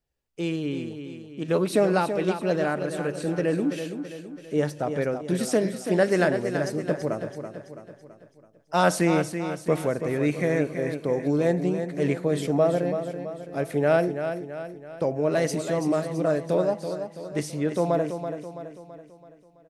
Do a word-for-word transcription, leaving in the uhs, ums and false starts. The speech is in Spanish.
Y, y luego hicieron la película de la resurrección de Lelouch y ya está. Pero tú dices el final del anime, de la segunda temporada. Ah, sí, fue fuerte. Yo dije esto, good ending, el hijo de su madre, al final tomó la decisión más dura de todas, decidió tomar el